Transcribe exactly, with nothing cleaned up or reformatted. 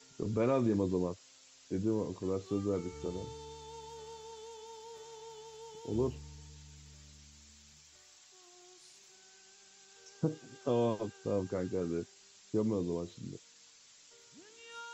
Ben alayım o zaman. Dedim o kadar söz verdik sana. Olur. Tamam tamam kanka hadi. Yapma o zaman şimdi.